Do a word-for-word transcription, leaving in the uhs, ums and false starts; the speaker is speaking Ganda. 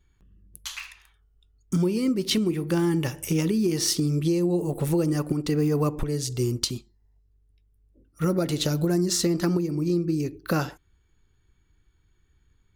Muyimbi ki mu Uganda eyali yeesimbyewo okuvuganya ku ntebe y'obwa pulezidenti? Robert Kyagulanyi Ssentamu ye muyimbi yekka